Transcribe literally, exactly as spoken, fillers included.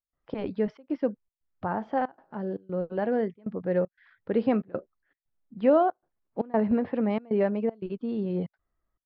Que yo sé que eso pasa a lo largo del tiempo, pero, por ejemplo, yo una vez me enfermé, me dio amigdalitis y